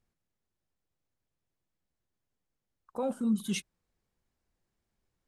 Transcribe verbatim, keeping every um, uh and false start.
Qual filme de suspense?